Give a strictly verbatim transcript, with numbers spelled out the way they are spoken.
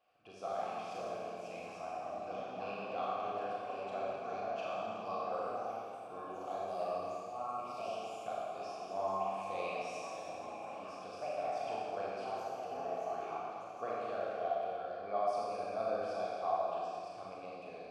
designing facility at the same time. I'm the main doctor that's played by the great John Glover, who I love. He's just got this long face, and he's just got such a great sort of delivery, great character actor. And we also get another psychologist who's coming in to